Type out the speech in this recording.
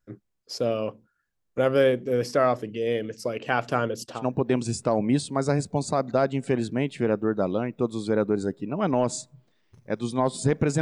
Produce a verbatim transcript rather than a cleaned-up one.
So whenever they, they start off the game, it's like halftime, it's top. Não podemos estar omissos, mas a responsabilidade, infelizmente, vereador Darlan e todos os vereadores aqui, não é nossa, é dos nossos representantes.